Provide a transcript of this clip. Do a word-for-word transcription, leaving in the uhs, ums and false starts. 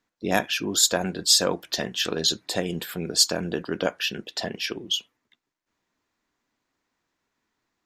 The actual standard cell potential is obtained from the standard reduction potentials.